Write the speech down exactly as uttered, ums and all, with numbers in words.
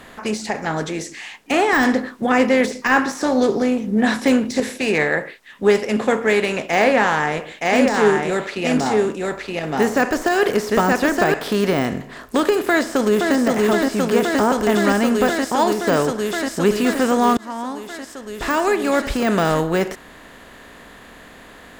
these technologies and why there's absolutely nothing to fear with incorporating A I, A I into your P M O. Into your P M O. This episode is sponsored episode? by Keyed In. Looking for a solution, for a solution that helps you get up and running, but also with you for the long haul? Power your P M O with